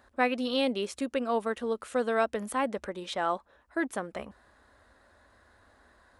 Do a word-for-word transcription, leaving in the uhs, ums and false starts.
Raggedy Andy, stooping over to look further up inside the pretty shell, heard something.